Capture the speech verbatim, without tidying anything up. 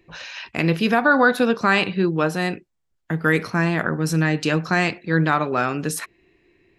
And if you've ever worked with a client who wasn't a great client or was an ideal client, you're not alone. This